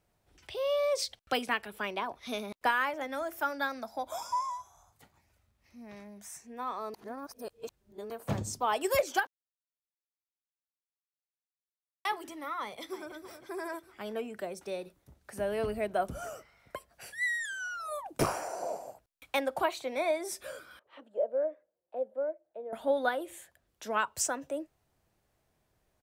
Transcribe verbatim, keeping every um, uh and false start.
Pissed. But he's not gonna find out. Guys, I know I found down the hole. hmm, it's not on a different spot. You guys dropped. Yeah, we did not. I know you guys did. Because I literally heard the. And the question is, have you ever, ever in your whole life dropped something?